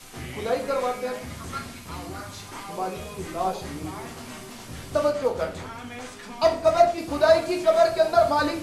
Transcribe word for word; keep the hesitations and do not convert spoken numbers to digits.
खुदाई करवाते हैं, हमारी लाश नहीं। तवज्जो कर, अब कब्र की खुदाई की, कब्र के अंदर मालिक